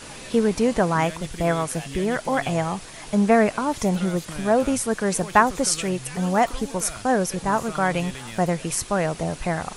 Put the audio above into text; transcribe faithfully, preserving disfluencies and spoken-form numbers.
He would do the like with barrels of beer or ale, and very often he would throw these liquors about the streets and wet people's clothes without regarding whether he spoiled their apparel.